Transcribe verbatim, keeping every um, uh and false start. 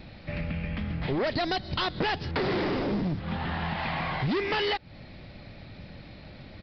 ወደ መጣበት ይመለስ